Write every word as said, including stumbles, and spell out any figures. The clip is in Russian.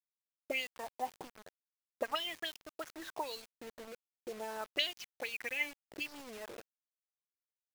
Это Афина. Давай я завтра после школы приду на пять поиграем в примеры.